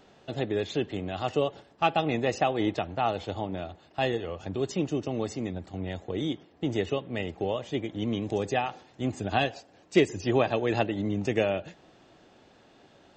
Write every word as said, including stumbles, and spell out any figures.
特别的视频呢，他说他当年在夏威夷长大的时候呢，他也有很多庆祝中国新年的童年回忆，并且说美国是一个移民国家，因此呢，他借此机会还为他的移民这个